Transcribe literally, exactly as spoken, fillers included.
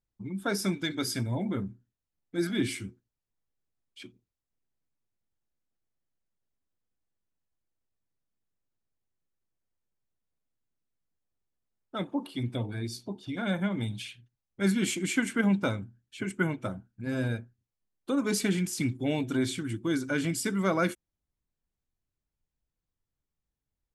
Não faz tanto tempo assim, não, meu. Mas, bicho. ti- Ah, um pouquinho, talvez. Pouquinho, é, realmente. Mas, bicho, deixa eu te perguntar. Deixa eu te perguntar. É, toda vez que a gente se encontra, esse tipo de coisa, a gente sempre vai lá e